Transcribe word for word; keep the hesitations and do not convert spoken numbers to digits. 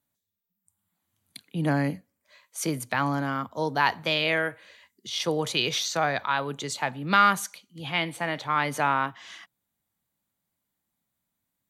you know, SIDS, Ballina, all that, they're shortish. So I would just have your mask, your hand sanitizer,